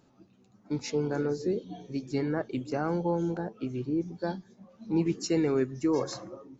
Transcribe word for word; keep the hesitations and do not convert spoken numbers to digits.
inshingano ze rigena ibyangombwa ibiribwa n ibikenewe byose